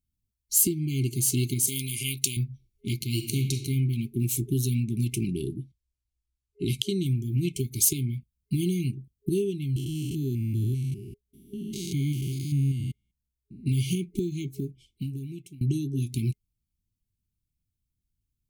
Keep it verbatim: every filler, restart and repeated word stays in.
Simba alikasirika sana hata akaikata kamba na kumfukuza mbwa mwitu mdogo. Lakini mbwa mwitu akasema, "Mwanangu, wewe ni mdogo." Na hapo hapo mbwa mwitu mdogo akamchukua